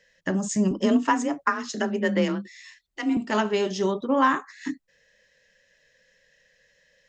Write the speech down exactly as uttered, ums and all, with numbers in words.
Então, assim, eu não fazia parte da vida dela, até mesmo porque ela veio de outro lar.